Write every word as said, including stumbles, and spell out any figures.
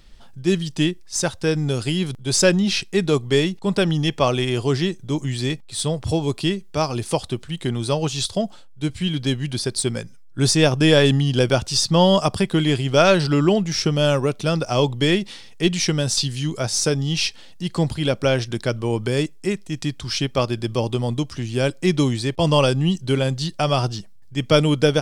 d'éviter certaines rives de Saanich et Dog Bay contaminées par les rejets d'eau usée qui sont provoqués par les fortes pluies que nous enregistrons depuis le début de cette semaine. Le C R D a émis l'avertissement après que les rivages le long du chemin Rutland à Hawke Bay et du chemin Seaview à Saanich, y compris la plage de Cadboro Bay, aient été touchés par des débordements d'eau pluviale et d'eau usée pendant la nuit de lundi à mardi. Des panneaux d'avertissement